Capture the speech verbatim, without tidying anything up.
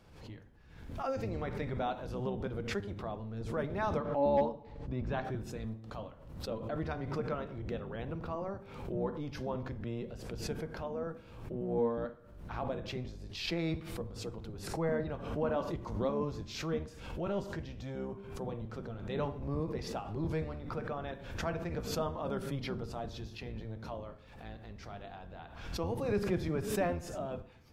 here. The other thing you might think about as a little bit of a tricky problem is right now they're all the exactly the same color. So every time you click on it, you could get a random color, or each one could be a specific color, or how about it changes its shape from a circle to a square? You know, what else? It grows, it shrinks. What else could you do for when you click on it? They don't move, they stop moving when you click on it. Try to think of some other feature besides just changing the color and, and try to add that. So hopefully this gives you a sense of